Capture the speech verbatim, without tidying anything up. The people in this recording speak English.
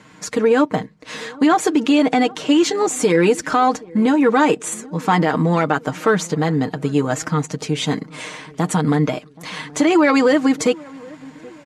could reopen. We also begin an occasional series called Know Your Rights. We'll find out more about the First Amendment of the U S Constitution. That's on Monday. Today, Where We Live, we've taken